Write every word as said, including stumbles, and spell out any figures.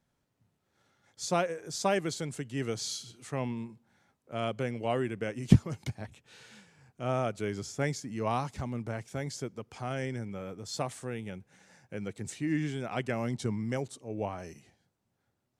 Sa- save us and forgive us from uh, being worried about you coming back. Ah, oh, Jesus, thanks that you are coming back. Thanks that the pain and the, the suffering and, and the confusion are going to melt away.